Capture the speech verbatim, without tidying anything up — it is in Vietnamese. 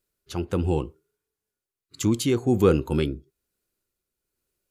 trong tâm hồn. Chú chia khu vườn của mình.